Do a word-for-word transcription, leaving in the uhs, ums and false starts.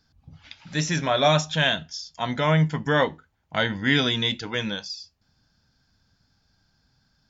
This is my last chance. I'm going for broke. I really need to win this.